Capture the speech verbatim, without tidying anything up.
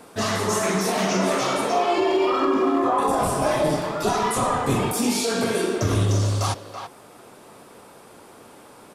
T-shirt,